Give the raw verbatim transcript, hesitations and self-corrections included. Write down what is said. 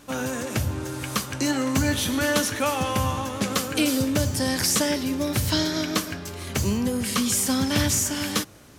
Et le moteur s'allume enfin, nos vies s'enlacent.